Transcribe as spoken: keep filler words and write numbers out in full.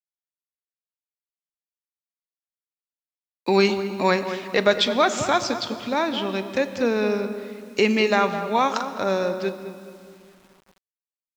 Oui, oui. Et bah, tu vois, ça, ce truc-là, j'aurais peut-être, heu, aimé l'avoir, heu, de